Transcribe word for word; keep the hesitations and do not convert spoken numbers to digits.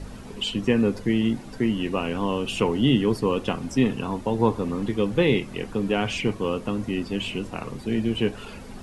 时间的推推移吧，然后手艺有所长进，然后包括可能这个味也更加适合当地一些食材了，所以就是